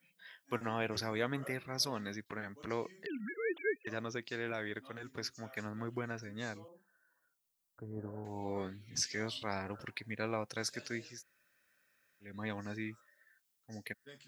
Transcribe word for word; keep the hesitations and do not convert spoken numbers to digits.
Pues no, a ver, o sea, obviamente hay razones y por ejemplo, ella no se quiere la vivir con él, pues como que no es muy buena señal. Pero es que es raro porque mira la otra vez que tú dijiste problema y aún así como que